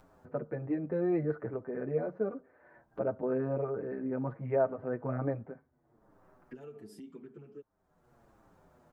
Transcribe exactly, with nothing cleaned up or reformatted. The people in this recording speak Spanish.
Estar pendiente de ellos, que es lo que deberían hacer, para poder, eh, digamos, guiarlos adecuadamente. Claro que sí, completamente.